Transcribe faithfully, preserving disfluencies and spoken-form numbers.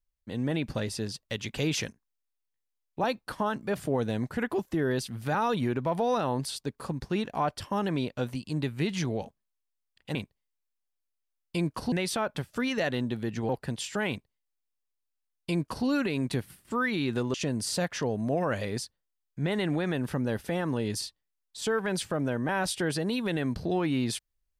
in many places, education. Like Kant before them, critical theorists valued above all else the complete autonomy of the individual. And they sought to free that individual constraint, including to free the sexual mores, men and women from their families, servants from their masters, and even employees